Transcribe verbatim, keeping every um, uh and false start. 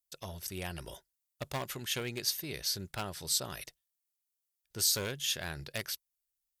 of the animal, apart from showing its fierce and powerful side. The search and exploration